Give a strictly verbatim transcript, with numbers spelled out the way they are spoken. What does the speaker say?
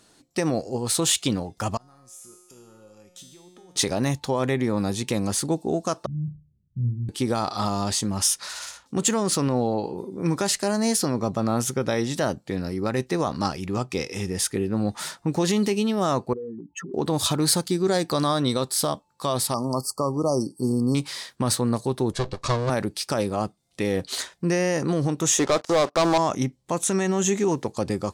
でも組織のガバナンス、企業統治がね問われるような事件がすごく多かった気がします。もちろんその昔からねそのガバナンスが大事だっていうのは言われてはまあいるわけですけれども、個人的にはこれちょうど春先ぐらいかな、にがつかさんがつかぐらいにまあそんなことをちょっと考える機会があって、でもうほんとしがつあたま一発目の授業とかで学